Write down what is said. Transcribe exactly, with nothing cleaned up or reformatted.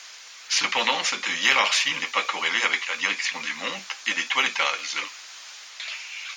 Cependant, cette hiérarchie n'est pas corrélée avec la direction des montes et des toilettages.